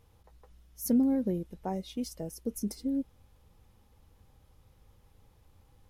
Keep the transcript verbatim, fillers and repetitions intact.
Similarly, the Baixista splits into two